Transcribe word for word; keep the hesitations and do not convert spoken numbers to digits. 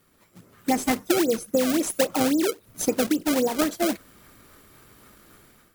Las acciones de Neste Oil se cotizan en la bolsa de